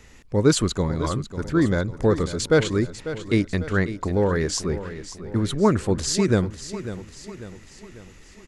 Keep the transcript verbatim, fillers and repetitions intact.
While this was going on, the three men, Porthos especially, ate and drank gloriously. It was wonderful to see them.